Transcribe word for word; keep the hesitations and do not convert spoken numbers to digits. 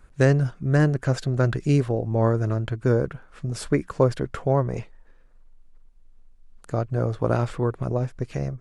Then men accustomed unto evil more than unto good, from the sweet cloister tore me. God knows what afterward my life became.